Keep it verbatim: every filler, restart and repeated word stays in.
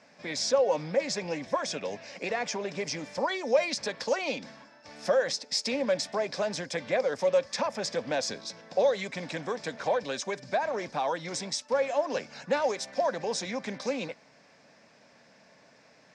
is so amazingly versatile, it actually gives you three ways to clean. First, steam and spray cleanser together for the toughest of messes. Or you can convert to cordless with battery power using spray only. Now it's portable so you can clean